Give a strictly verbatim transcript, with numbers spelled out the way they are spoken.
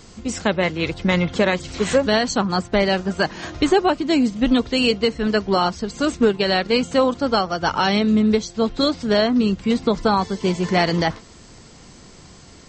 Biz xəbərləyirik. Mən Ülkər Akif qızı və Şahnaz Bəylər qızı. Bizə Bakıda yüz bir nöqtə yeddi F M-də qulaq asırsınız. Bölgələrdə isə orta dalğada A M min beş yüz otuz və min iki yüz doxsan altı tezliklərində.